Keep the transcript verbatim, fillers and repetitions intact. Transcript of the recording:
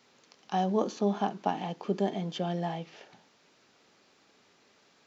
I worked so hard but I couldn't enjoy life